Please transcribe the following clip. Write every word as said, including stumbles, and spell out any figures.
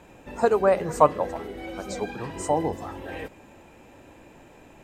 Pirouette in front of her. Let's hope we don't fall over.